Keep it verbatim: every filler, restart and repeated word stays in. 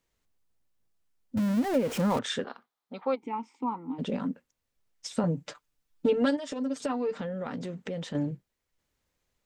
嗯，那个也挺好吃的。你会加蒜吗？这样的蒜头，你焖的时候那个蒜会很软，就变成